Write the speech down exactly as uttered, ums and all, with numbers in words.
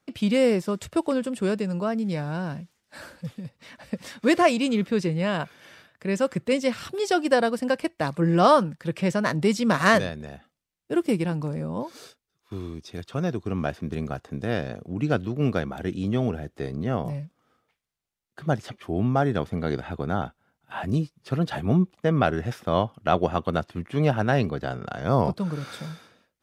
비례해서 투표권을 좀 줘야 되는 거 아니냐. 왜 다 일 인 일 표제냐. 그래서 그때 이제 합리적이다라고 생각했다. 물론 그렇게 해서는 안 되지만 네네. 이렇게 얘기를 한 거예요. 그 제가 전에도 그런 말씀드린 것 같은데 우리가 누군가의 말을 인용을 할 때는요. 네. 그 말이 참 좋은 말이라고 생각을 하거나 아니 저런 잘못된 말을 했어 라고 하거나 둘 중에 하나인 거잖아요. 보통 그렇죠.